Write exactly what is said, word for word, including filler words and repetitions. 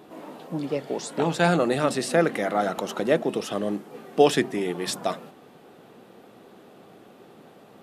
mun jekusta. Joo, sehän on ihan siis selkeä raja, koska jekutushan on positiivista